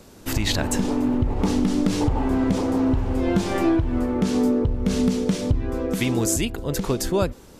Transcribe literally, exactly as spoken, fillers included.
die staat. Wie Musik und Kultur